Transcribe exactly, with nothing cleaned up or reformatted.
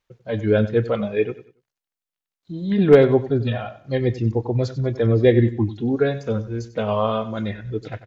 ayudante de panadero. Y luego pues ya me metí un poco más como en temas de agricultura, entonces estaba manejando tractores